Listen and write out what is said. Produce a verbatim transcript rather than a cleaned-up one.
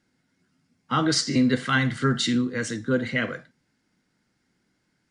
Augustine defined virtue as a good habit.